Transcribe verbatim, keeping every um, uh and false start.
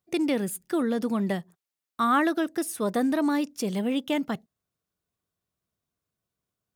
ത്തിന്റെ റിസ്ക് ഉള്ളതുകൊണ്ട് ആളുകൾക്ക് സ്വതന്ത്രമായി ചെലവഴിക്കാൻ പറ്റ